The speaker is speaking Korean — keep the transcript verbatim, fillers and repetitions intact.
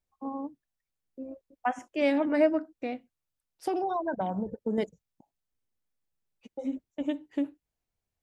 어, 음, 맛있게 한번 해볼게. 성공하면 나한테 보내줘.